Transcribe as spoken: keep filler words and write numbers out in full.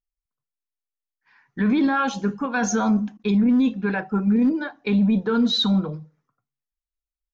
Le village de Covasant est l'unique de la commune et lui donne son nom.